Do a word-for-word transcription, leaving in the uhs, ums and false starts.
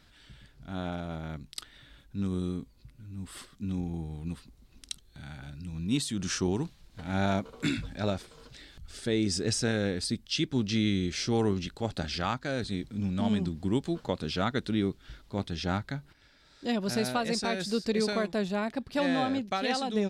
Uh, no, no, no, no, uh, no início do choro, uh, ela fez essa, esse tipo de choro de corta-jaca, no nome hum. do grupo, corta-jaca, trio corta-jaca. É, vocês fazem uh, parte é, do trio corta-jaca, porque é, é o nome que ela do, deu.